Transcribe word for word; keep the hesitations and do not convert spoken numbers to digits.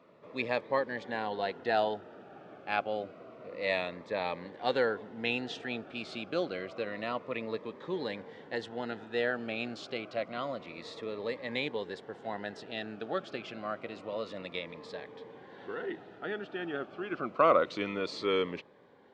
We have partners now like Dell, Apple, and um, other mainstream P C builders that are now putting liquid cooling as one of their mainstay technologies to enable this performance in the workstation market as well as in the gaming sector. Great. I understand you have three different products in this uh, machine.